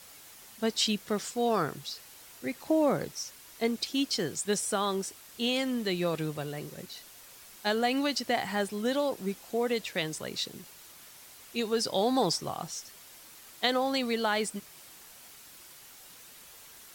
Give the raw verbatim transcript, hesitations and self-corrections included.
but she performs, records, and teaches the songs in the Yoruba language, a language that has little recorded translation. It was almost lost, and only relies